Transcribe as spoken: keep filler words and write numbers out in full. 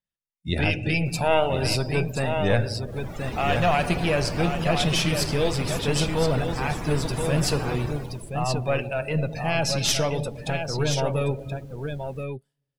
Yeah, being, being tall is a good thing. Yeah, is a good thing. Uh, yeah. No, I think he has good catch and shoot skills. He's physical and active defensively. Um, but uh, in the past, he struggled to protect the rim. Although,